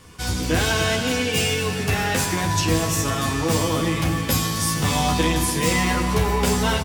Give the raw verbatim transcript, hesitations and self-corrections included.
Даниил, князь, как часовой, смотрит сверху на